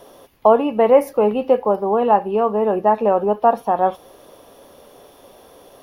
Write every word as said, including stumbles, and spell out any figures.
Hori berezko egiteko duela dio gero idazle oriotar zarauztarrak.